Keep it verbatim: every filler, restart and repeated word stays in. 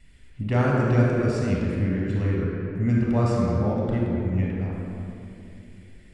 He died the death of a saint a few years later, amid the blessing of all the people who knew him.